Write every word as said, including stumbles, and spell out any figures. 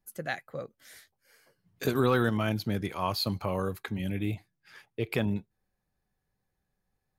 to that quote. It really reminds me of the awesome power of community. It can,